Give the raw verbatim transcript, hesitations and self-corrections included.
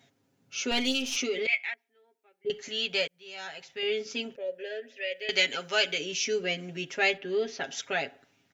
Surely should let us know publicly that they are experiencing problems rather than avoid the issue when we try to subscribe.